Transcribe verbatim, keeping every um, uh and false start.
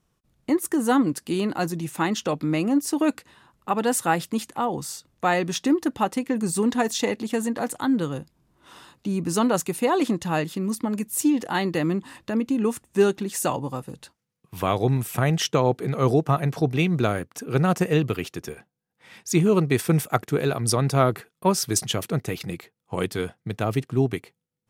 Insgesamt gehen also die Feinstaubmengen zurück, aber das reicht nicht aus, weil bestimmte Partikel gesundheitsschädlicher sind als andere. Die besonders gefährlichen Teilchen muss man gezielt eindämmen, damit die Luft wirklich sauberer wird. Warum Feinstaub in Europa ein Problem bleibt, Renate L. berichtete. Sie hören B fünf aktuell am Sonntag aus Wissenschaft und Technik, heute mit David Globig.